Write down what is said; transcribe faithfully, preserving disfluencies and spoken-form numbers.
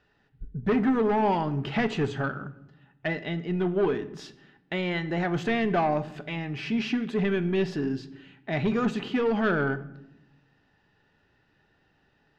Bigger Long catches her and, and in the woods, and they have a standoff, and she shoots at him and misses, and he goes to kill her,